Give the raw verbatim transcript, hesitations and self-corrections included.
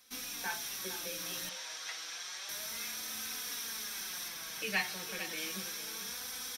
That's pretty big. He's actually pretty big.